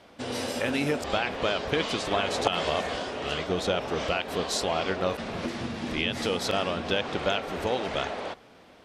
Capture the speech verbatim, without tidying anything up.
And he hits back by a pitch his last time up. And he goes after a back foot slider. No. Vientos out on deck to bat for Vogelbach.